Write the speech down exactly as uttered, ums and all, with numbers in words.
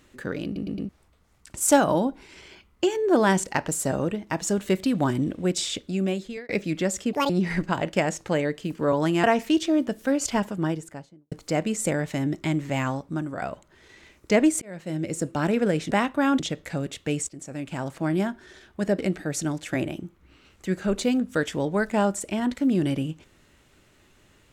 Kareen. So, in the last episode, episode fifty-one, which you may hear if you just keep letting your podcast player keep rolling out, I featured the first half of my discussion with Debbie Seraphim and Val Monroe. Debbie Seraphim is a body relation background coach based in Southern California with a in-personal training. Through coaching, virtual workouts, and community,